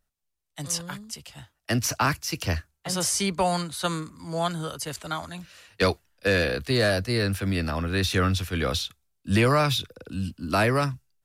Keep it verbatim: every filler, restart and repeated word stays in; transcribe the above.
Antarktika. Mm. Antarktika. Og så Seaborn, som moren hedder til efternavn, ikke? Jo, øh, det, er, det er en familienavn, og det er Sharon selvfølgelig også. Lyra, Lyra